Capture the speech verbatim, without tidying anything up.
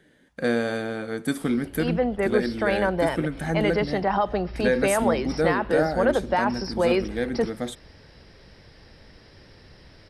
آه، تدخل الميد ترم even bigger تلاقي strain on ال- تدخل them. امتحان In addition to اللجنة helping تلاقي feed الناس families, موجودة SNAP is وبتاع one of the مش انت عندك fastest نظام ways إيجابي to أنت ما ينفعش